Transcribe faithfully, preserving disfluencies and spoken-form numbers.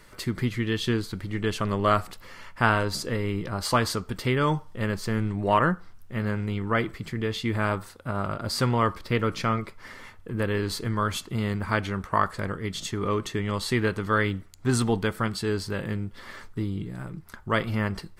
two petri dishes. The petri dish on the left has a, a slice of potato and it's in water, and in the right petri dish you have uh, a similar potato chunk that is immersed in hydrogen peroxide, or H two O two. And you'll see that the very visible difference is that in the um, right hand